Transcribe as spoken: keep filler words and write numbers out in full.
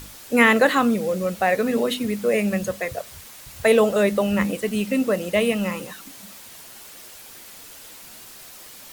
งานก็ทำอยู่วน ๆ ไป แล้วก็ไม่รู้ว่าชีวิตตัวเองมันจะไปแบบ ไปลงเอยตรงไหน จะดีขึ้นกว่านี้ได้ยังไงอะค่ะ